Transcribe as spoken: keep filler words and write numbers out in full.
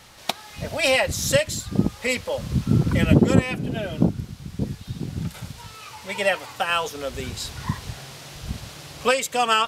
If we had six people in a good afternoon, we could have a thousand of these. Please come out.